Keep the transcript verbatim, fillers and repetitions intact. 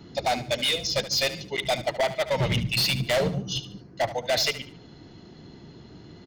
setanta mil set-cents vuitanta-quatre coma vint-i-cinc euros, que podrà ser